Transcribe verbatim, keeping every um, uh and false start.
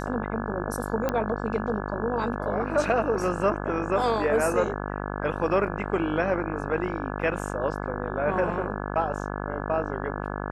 انا بحبه للاسف، هو بيوجع البطن جدا والقولون، عندي قولون. بالظبط بالظبط اه يعني بس عايز اقول لك الخضار دي كلها بالنسبه لي كارثه اصلا يعني، لا ما اه ينفعش ما ينفعش بجد.